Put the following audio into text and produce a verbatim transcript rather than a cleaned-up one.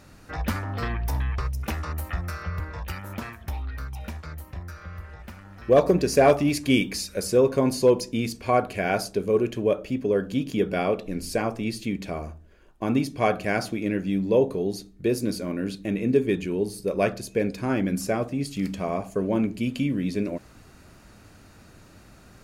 Welcome to Southeast Geeks, a Silicon Slopes East podcast devoted to what people are geeky about in Southeast Utah. On these podcasts, we interview locals, business owners, and individuals that like to spend time in Southeast Utah for one geeky reason or